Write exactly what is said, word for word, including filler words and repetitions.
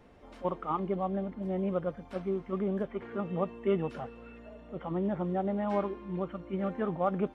और काम के मामले में तो मैं नहीं बता सकता कि क्योंकि इनका सिक्स सेंस बहुत तेज होता है, तो समझने समझाने में और वो सब चीज़ें होती है। और गॉड गिफ्ट